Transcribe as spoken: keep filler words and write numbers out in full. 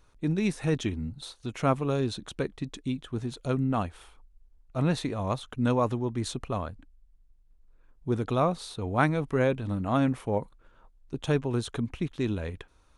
In these hedge-inns the traveller is expected to eat with his own knife. Unless he ask, no other will be supplied. With a glass, a wang of bread, and an iron fork, the table is completely laid.